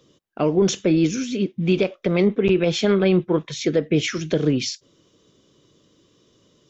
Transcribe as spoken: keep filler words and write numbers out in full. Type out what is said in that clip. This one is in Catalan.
Alguns països directament prohibeixen la importació de peixos de risc.